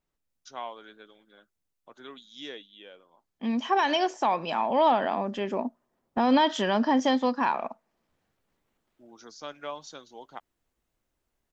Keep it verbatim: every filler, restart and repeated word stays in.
照的这些东西，哦，这都是一页一页的吗？嗯，他把那个扫描了，然后这种，然后那只能看线索卡了。五十三张线索卡，